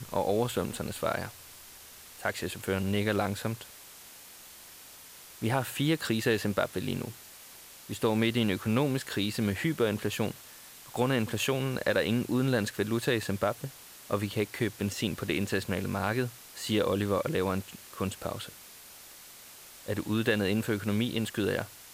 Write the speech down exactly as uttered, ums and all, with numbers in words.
og oversvømmelsernes veje. Taxichaufføren nikker langsomt. Vi har fire kriser i Zimbabwe lige nu. Vi står midt i en økonomisk krise med hyperinflation. På grund af inflationen er der ingen udenlandsk valuta i Zimbabwe, og vi kan ikke købe benzin på det internationale marked, siger Oliver og laver en kunstpause. Er du uddannet inden for økonomi, indskyder jeg.